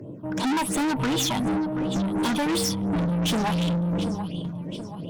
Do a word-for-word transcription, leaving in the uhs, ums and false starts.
In that celebration, others joy.